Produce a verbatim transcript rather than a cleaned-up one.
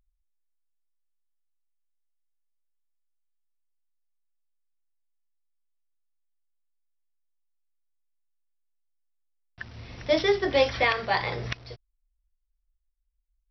This is the big sound button.